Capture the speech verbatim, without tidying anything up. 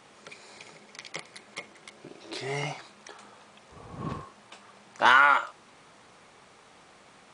Okay. Ah!